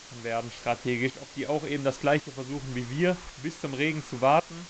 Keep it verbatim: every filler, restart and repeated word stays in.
werden strategisch, ob die auch eben das gleiche versuchen wie wir, bis zum Regen zu warten